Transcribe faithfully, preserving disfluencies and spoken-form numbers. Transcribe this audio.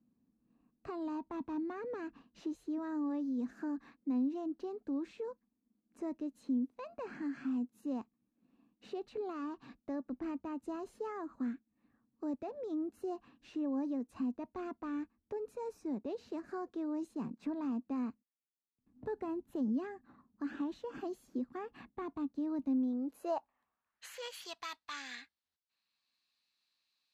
看来爸爸妈妈是希望我以后能认真读书，做个勤奋的好孩子。说出来都不怕大家笑话。我的名字是我有才的爸爸蹲厕所的时候给我想出来的。不管怎样，我还是很喜欢爸爸给我的名字。谢谢爸爸。